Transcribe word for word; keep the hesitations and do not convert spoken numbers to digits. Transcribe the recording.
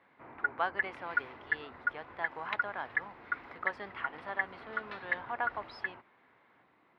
도박을 해서 내기에 이겼다고 하더라도 그것은 다른 사람이 소유물을 허락 없이